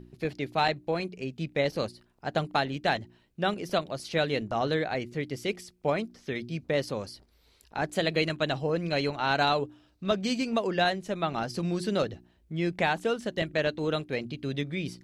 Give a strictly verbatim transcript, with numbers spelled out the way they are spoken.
fifty-five point eight zero pesos at ang palitan ng isang Australian dollar ay thirty-six point three zero pesos. At sa lagay ng panahon ngayong araw, magiging maulan sa mga sumusunod. Newcastle sa temperaturang twenty-two degrees,